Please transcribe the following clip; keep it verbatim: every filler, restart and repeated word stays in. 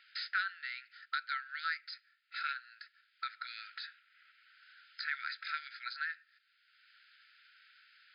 standing at the right hand of God. Tell you what, it's powerful, isn't it?